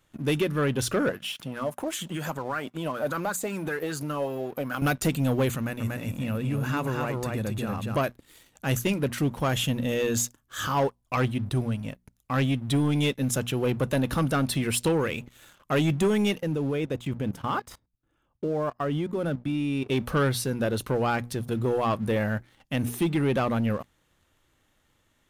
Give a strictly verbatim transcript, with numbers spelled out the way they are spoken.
they get very discouraged. You know, of course you have a right. You know, I'm not saying there is no. I mean, I'm not taking away from anything. You know, you, you have, have a right, right to, get, to a get a job. But I think the true question is, how are you doing it? Are you doing it in such a way? But then it comes down to your story. Are you doing it in the way that you've been taught? Or are you going to be a person that is proactive to go out there and figure it out on your own?